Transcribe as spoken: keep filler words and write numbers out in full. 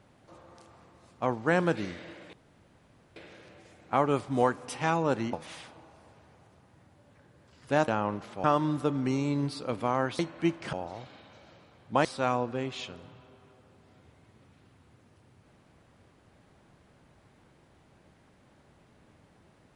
a remedy out of mortality. That downfall become the means of our might become my salvation.